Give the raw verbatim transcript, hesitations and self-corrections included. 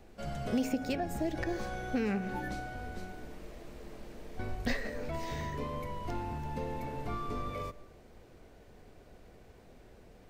Ni siquiera cerca. Hmm.